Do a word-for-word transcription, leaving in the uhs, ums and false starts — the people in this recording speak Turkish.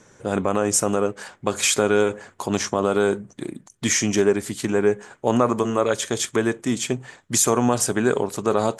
Yani bana insanların bakışları, konuşmaları, e, düşünceleri, fikirleri onlar da bunları açık açık belirttiği için bir sorun varsa bile ortada rahat